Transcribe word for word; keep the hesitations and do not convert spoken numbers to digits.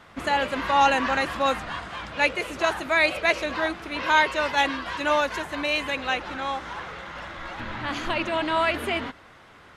themselves and fallen, but I suppose like this is just a very special group to be part of, and you know, it's just amazing, like, you know. I don't know, I'd say